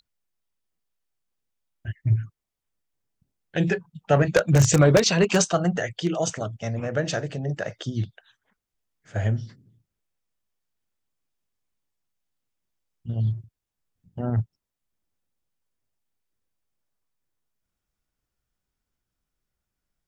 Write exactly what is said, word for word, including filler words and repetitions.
انت طب انت بس ما يبانش عليك يا اسطى ان انت اكيل اصلا، يعني ما يبانش عليك ان انت اكيل. فاهم؟ مم. مم.